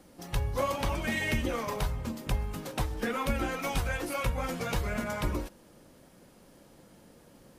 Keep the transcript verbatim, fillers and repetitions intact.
Como un niño, quiero ver la luz del sol cuando es verano.